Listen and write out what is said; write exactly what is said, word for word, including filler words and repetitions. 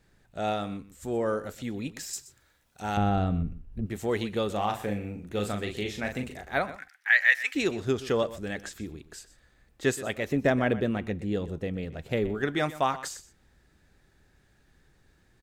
um, for a few weeks um, before he goes off and goes on vacation. I think I don't. I, I think he'll he'll show up for the next few weeks. Just like I think that might have been like a deal that they made. Like, hey, we're gonna be on Fox.